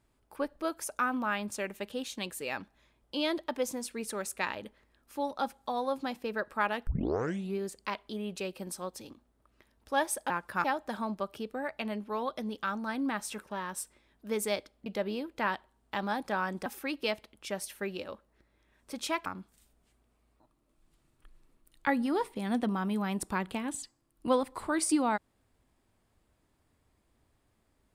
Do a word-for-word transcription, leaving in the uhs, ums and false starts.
QuickBooks Online Certification Exam, and a business resource guide full of all of my favorite products we use at E D J Consulting. Plus, check out the Home Bookkeeper and enroll in the online masterclass. Visit w w w dot emma dawn dot com, a free gift just for you. To check on. Are you a fan of the Mommy Wines podcast? Well, of course you are.